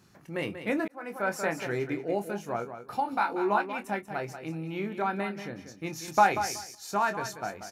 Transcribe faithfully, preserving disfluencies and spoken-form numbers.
Me. In the twenty-first century, the authors wrote, combat will likely take place in new dimensions, in space, cyberspace,